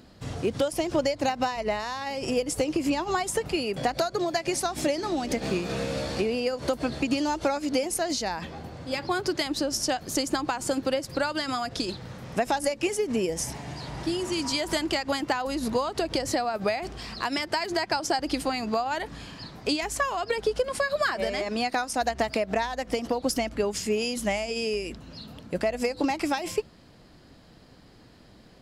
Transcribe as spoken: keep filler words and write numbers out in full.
E estou sem poder trabalhar e eles têm que vir arrumar isso aqui. Está todo mundo aqui sofrendo muito aqui. E eu estou pedindo uma providência já. E há quanto tempo vocês estão passando por esse problemão aqui? Vai fazer quinze dias. quinze dias tendo que aguentar o esgoto aqui a céu aberto, a metade da calçada que foi embora e essa obra aqui que não foi arrumada, é, né? A minha calçada está quebrada, tem poucos tempos que eu fiz, né? E eu quero ver como é que vai ficar.